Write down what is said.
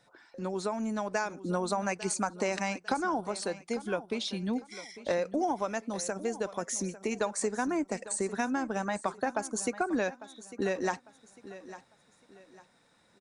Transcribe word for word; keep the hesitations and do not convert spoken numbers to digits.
nos zones inondables, nos zones à glissement de terrain, comment on va se développer chez nous, euh, où on va mettre nos services de proximité. Donc, c'est vraiment, c'est vraiment, vraiment important parce que c'est comme le, le, la...